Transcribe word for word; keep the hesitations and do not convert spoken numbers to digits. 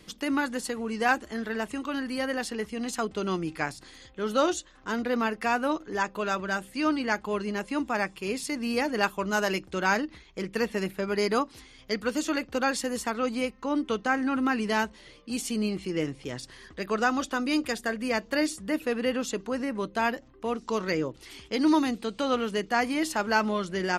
temas de seguridad en relación con el día de las elecciones autonómicas. Los dos han remarcado la colaboración y la coordinación para que ese día de la jornada electoral, el trece de febrero, el proceso electoral se desarrolle con total normalidad y sin incidencias. Recordamos también que hasta el día tres de febrero se puede votar por correo. En un momento todos los detalles, hablamos de la